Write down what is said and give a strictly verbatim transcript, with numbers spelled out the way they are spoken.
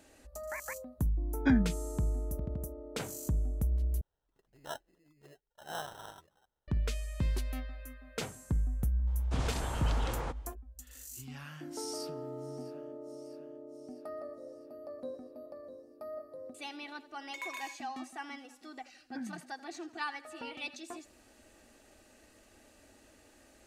Семирот понекогаш е осамен и студен, но цврста држам правец и речи си